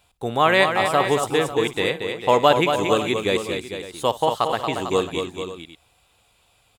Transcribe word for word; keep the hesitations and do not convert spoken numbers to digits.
কুমাৰে আশা ভোছলেৰ সৈতে সৰ্বাধিক যুগল গীত গাইছিল, ছশ সাতাশী যুগল গীত।